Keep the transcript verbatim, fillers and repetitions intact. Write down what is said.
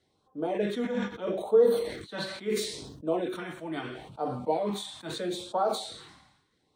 Magnitude, a quick, just hits non-California about the same spots